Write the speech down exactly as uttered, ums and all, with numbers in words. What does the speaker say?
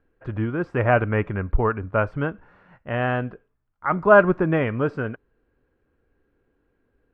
to do this. They had to make an important investment, and I'm glad with the name. Listen,